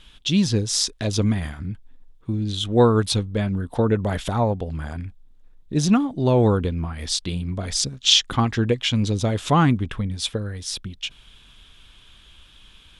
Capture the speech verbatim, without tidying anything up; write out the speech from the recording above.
Jesus, as a man, whose words have been recorded by fallible men, is not lowered in my esteem by such contradictions as I find between his very speech.